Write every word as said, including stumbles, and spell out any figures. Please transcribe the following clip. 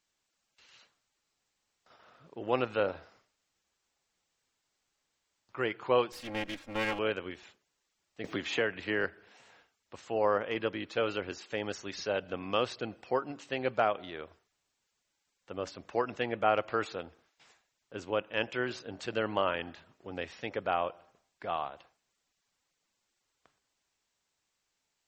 One of the great quotes you may be familiar with, that we've, I think we've shared it here before, A W Tozer has famously said, the most important thing about you, the most important thing about a person is what enters into their mind when they think about God.